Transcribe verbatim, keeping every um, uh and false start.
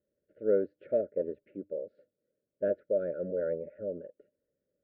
throws chalk at his pupils. That's why I'm wearing a helmet.